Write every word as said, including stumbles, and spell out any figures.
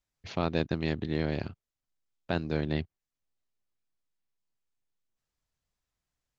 ifade edemeyebiliyor ya. Ben de öyleyim.